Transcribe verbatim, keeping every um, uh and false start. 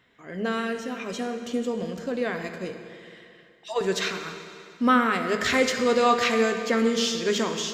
儿呢，像好像听说蒙特利尔还可以，然后我就查，妈呀，这开车都要开个将近十个小时。